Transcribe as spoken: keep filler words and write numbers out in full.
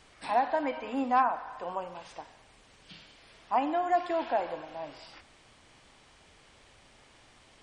改めていいなと思いました。愛の浦教会でもないし、